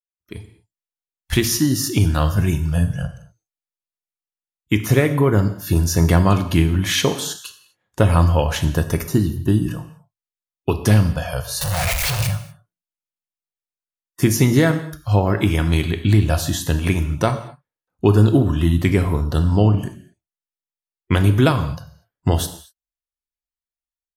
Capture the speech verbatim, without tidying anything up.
Precis innanför ringmuren. I trädgården finns en gammal gul kiosk där han har sin detektivbyrå. Och den behövs verkligen. Till sin hjälp har Emil lilla systern Linda och den olydiga hunden Molly. Men ibland måste